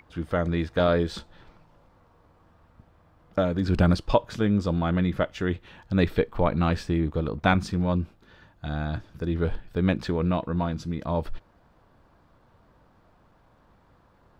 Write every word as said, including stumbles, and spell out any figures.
So we found these guys. Uh, these were done as Poxlings on my Manufactory, and they fit quite nicely. We've got a little dancing one uh, that either if they meant to or not reminds me of